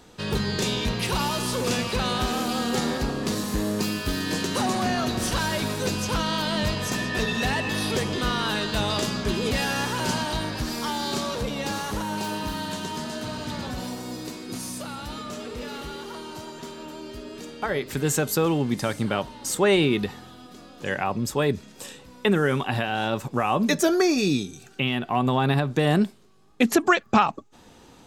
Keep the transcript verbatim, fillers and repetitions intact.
All right, for this episode, we'll be talking about Suede, their album Suede. In the room, I have Rob. It's a me. And on the line, I have Ben. It's a Britpop.